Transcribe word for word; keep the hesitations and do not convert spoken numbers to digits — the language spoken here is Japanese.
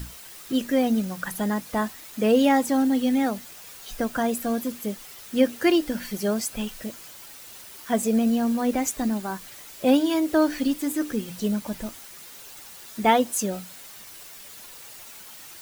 幾重にも重なったレイヤー状の夢を一階層ずつゆっくりと浮上していく。はじめに思い出したのは延々と降り続く雪のこと。大地を